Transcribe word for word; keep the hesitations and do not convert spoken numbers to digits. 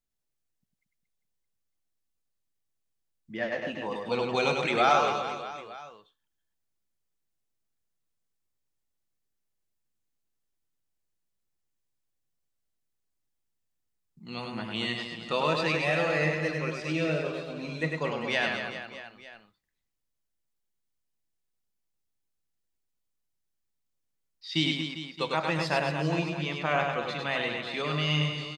Viáticos, vuelos, vuelos privados. No, imagínense, todo ese dinero es del bolsillo de los humildes colombianos. Sí, toca pensar muy bien para las próximas elecciones